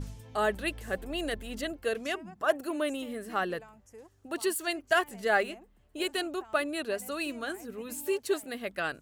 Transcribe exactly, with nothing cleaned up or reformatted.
آرڈرٕکۍ حتمی نتیجن کٔر مےٚ بدگمانی ہنٛز حالت۔ بہٕ چھس وۄنۍ تتھ جایہ ییٚتین بہٕ پننہ رسویی منٛز روزتھٕے چھس نہٕ ہیکان۔